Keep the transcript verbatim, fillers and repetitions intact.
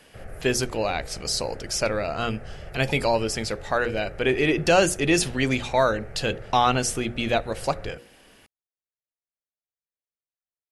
physical acts of assault, et cetera. Um, and I think all of those things are part of that. But it, it does, it is really hard to honestly be that reflective.